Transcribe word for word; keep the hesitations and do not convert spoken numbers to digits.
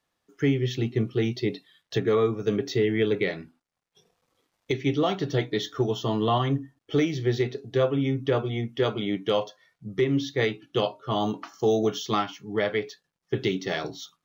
previously completed to go over the material again. If you'd like to take this course online, please visit w w w dot bimscape dot com forward slash Revit for details.